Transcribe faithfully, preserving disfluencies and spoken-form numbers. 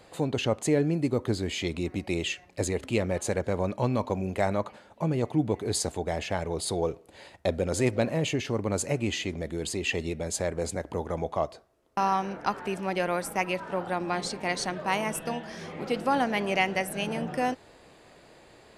Fontosabb cél mindig a közösségépítés, ezért kiemelt szerepe van annak a munkának, amely a klubok összefogásáról szól. Ebben az évben elsősorban az egészségmegőrzés egyében szerveznek programokat. A Aktív Magyarországért programban sikeresen pályáztunk, úgyhogy valamennyi rendezvényünkön